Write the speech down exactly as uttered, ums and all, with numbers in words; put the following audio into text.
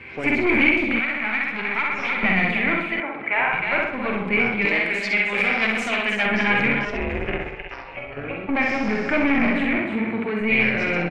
C'est une idée qui vient quand même de grande de la nature. C'est en tout cas votre volonté, Lionel Cossinet-Grosjean, vraiment sur l'antenne d'Arte Radio. Fondateur de Comme la Nature, vous proposez... Euh,